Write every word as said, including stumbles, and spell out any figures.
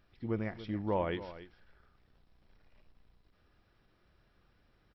when they actually arrive.